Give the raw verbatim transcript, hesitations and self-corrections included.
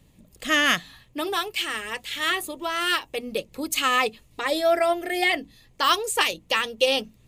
ค่ะน้องๆขาถ้าสมมุติว่าเป็นเด็กผู้ชายไปโรงเรียนต้องใส่กางเกง